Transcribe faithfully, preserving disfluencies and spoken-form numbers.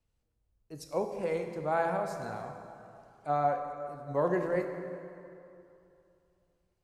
It's okay to buy a house now. Uh, mortgage rate